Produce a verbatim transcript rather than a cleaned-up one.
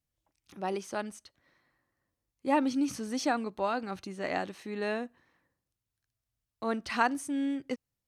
weil ich sonst ja mich nicht so sicher und geborgen auf dieser Erde fühle. Und tanzen ist